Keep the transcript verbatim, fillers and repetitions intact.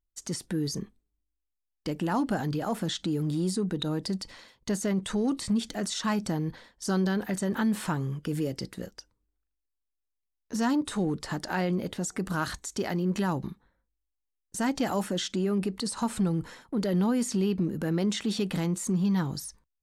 des Bösen. Der Glaube an die Auferstehung Jesu bedeutet, dass sein Tod nicht als Scheitern, sondern als ein Anfang gewertet wird. Sein Tod hat allen etwas gebracht, die an ihn glauben. Seit der Auferstehung gibt es Hoffnung und ein neues Leben über menschliche Grenzen hinaus.